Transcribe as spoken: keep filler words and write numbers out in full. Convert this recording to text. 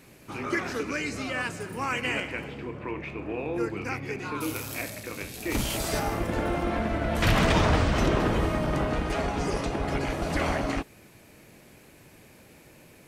Get your lazy ass in line A! Attempts to approach the wall You're will be considered an act of escape. You're gonna die!